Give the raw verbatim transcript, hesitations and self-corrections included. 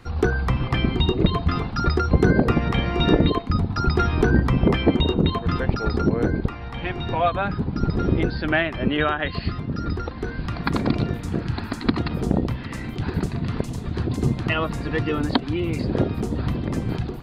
Professionals at work. Hemp fibre in cement, a new age. Elephants have been doing this for years.